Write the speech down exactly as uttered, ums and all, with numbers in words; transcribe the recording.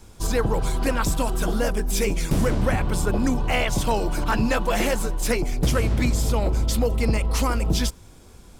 Zero, then I start to levitate. Rip rap is a new asshole, I never hesitate. Dre beats on, smoking that chronic just